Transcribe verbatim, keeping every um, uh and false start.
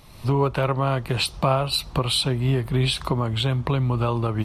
Dur a terme aquest pas per seguir a Crist com a exemple i model de vida.